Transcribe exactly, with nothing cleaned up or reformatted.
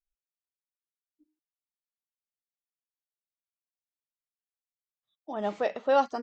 Bueno, fue, fue bastante